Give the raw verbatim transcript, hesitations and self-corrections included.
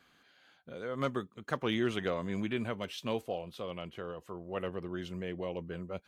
Uh, I remember a couple of years ago, I mean, we didn't have much snowfall in southern Ontario for whatever the reason may well have been, but